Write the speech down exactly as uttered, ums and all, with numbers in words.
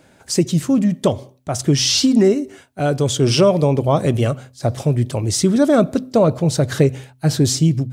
c'est qu'il faut du temps. Parce que chiner euh, dans ce genre d'endroit, eh bien, ça prend du temps. Mais si vous avez un peu de temps à consacrer à ceci, vous